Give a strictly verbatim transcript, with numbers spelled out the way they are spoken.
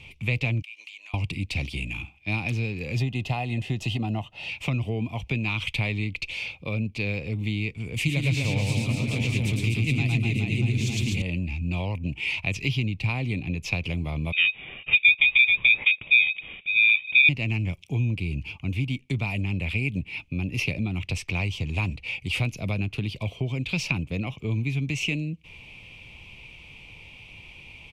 wettern gegen die Norditaliener. Ja, also Süditalien fühlt sich immer noch von Rom auch benachteiligt und äh, irgendwie viele Ressourcen und Unterstützung geht immer in den industriellen Norden. Als ich in Italien eine Zeit lang war, miteinander umgehen und wie die übereinander reden. Man ist ja immer noch das gleiche Land. Ich fand es aber natürlich auch hochinteressant, wenn auch irgendwie so ein bisschen